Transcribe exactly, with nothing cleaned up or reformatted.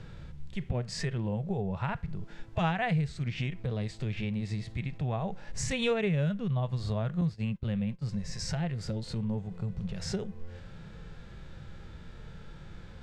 que pode ser longo ou rápido, para ressurgir pela histogênese espiritual, senhoreando novos órgãos e implementos necessários ao seu novo campo de ação.